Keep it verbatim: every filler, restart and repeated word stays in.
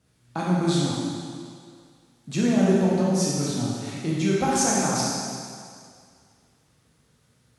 à nos besoins. Dieu est indépendant de ses besoins. Et Dieu, par sa grâce,